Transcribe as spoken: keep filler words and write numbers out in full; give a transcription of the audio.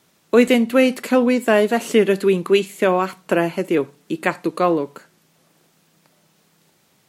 Wyf yn dweud celwyddau felly rydw i'n gweithio o adre heddiw i gadw golwg.